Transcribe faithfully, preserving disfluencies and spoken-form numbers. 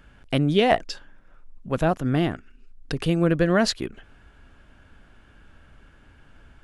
And yet, without the man, the king would have been rescued.